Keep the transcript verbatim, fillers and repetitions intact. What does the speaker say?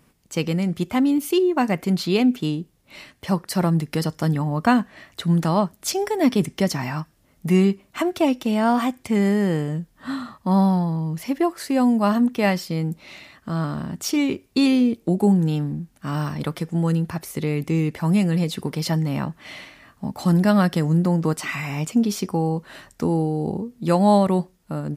제게는 비타민 C와 같은 지엠피, 벽처럼 느껴졌던 영어가 좀 더 친근하게 느껴져요. 늘 함께 할게요, 하트. 어, 새벽 수영과 함께 하신 아, 칠일오공님. 아, 이렇게 굿모닝 팝스를 늘 병행을 해주고 계셨네요. 어, 건강하게 운동도 잘 챙기시고 또 영어로 어,